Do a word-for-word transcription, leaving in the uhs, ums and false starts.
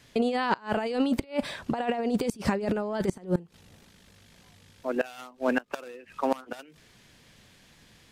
Bienvenida a Radio Mitre. Bárbara Benítez y Javier Novoa te saludan. Hola, buenas tardes, ¿cómo andan?